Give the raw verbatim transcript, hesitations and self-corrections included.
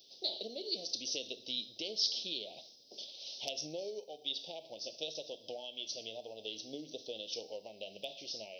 Now, it immediately has to be said that the desk here has no obvious power points. At first I thought, blimey, it's going to be another one of these move the furniture or run down the battery scenarios.